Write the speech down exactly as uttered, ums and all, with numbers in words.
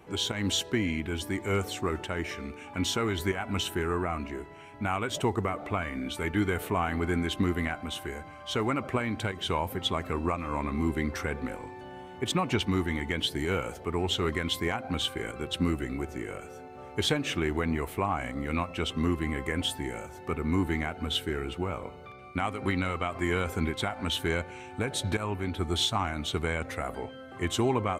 the same speed as the Earth's rotation, and so is the atmosphere around you. Now let's talk about planes. They do their flying within this moving atmosphere. So when a plane takes off, it's like a runner on a moving treadmill. It's not just moving against the Earth, but also against the atmosphere that's moving with the Earth. Essentially, when you're flying, you're not just moving against the Earth, but a moving atmosphere as well. Now that we know about the Earth and its atmosphere, let's delve into the science of air travel. It's all about